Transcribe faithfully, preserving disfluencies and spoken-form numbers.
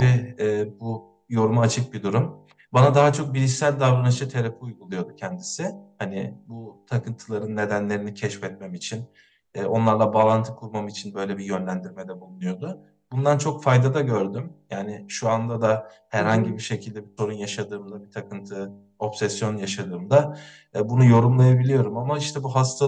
ve e, bu yoruma açık bir durum. Bana daha çok bilişsel davranışçı terapi uyguluyordu kendisi. Hani bu takıntıların nedenlerini keşfetmem için, e, onlarla bağlantı kurmam için böyle bir yönlendirmede bulunuyordu. Bundan çok fayda da gördüm. Yani şu anda da Hı herhangi hı. bir şekilde bir sorun yaşadığımda, bir takıntı, obsesyon yaşadığımda e, bunu yorumlayabiliyorum. Ama işte bu hastalık